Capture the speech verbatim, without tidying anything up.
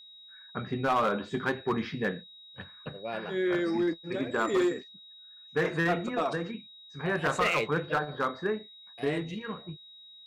un film d'art, Le secret de Polichinelle. Voilà. d'ailleurs, d'ailleurs, c'est Jacques James d'ailleurs dire